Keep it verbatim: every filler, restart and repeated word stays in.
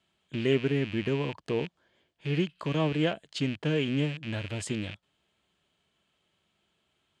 Lab ᱨᱮ ᱵᱤᱰᱟᱹᱣ ᱚᱠᱛᱚ ᱦᱤᱲᱤᱡ ᱠᱚᱨᱟᱣ ᱨᱮᱭᱟᱜ ᱪᱤᱱᱛᱟᱹ ᱤᱧᱮ ᱱᱟᱨᱵᱷᱟᱥᱤᱧᱟ ᱾